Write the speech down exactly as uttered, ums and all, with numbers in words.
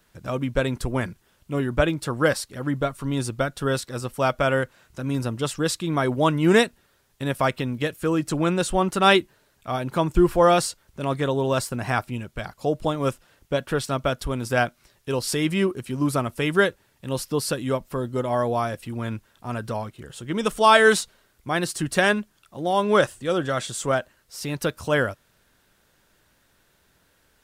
That would be betting to win. No, you're betting to risk. Every bet for me is a bet to risk as a flat better. That means I'm just risking my one unit. And if I can get Philly to win this one tonight uh, and come through for us, then I'll get a little less than a half unit back. Whole point with bet to risk, not bet to win, is that it'll save you if you lose on a favorite, and it'll still set you up for a good R O I if you win on a dog here. So give me the Flyers, minus two ten, along with the other Joshua Sweat, Santa Clara.